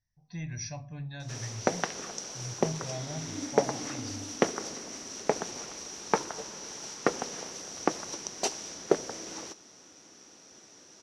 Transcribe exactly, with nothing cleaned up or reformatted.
remporté le championnat de Belgique et le contre la montre trois reprises.